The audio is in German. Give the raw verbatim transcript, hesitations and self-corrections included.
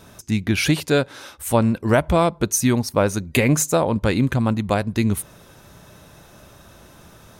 Die Geschichte von Rapper beziehungsweise Gangster und bei ihm kann man die beiden Dinge